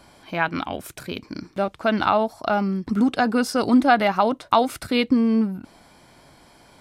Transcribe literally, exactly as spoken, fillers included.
Herden auftreten. Dort können auch ähm, Blutergüsse unter der Haut auftreten.